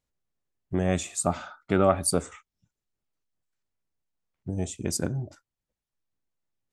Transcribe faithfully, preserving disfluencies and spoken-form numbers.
ماشي صح كده، واحد صفر. ماشي اسأل انت.